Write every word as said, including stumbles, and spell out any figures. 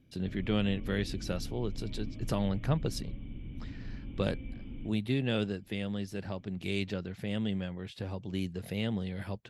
And if you're doing it very successful, it's such a, it's all encompassing. But we do know that families that help engage other family members to help lead the family or help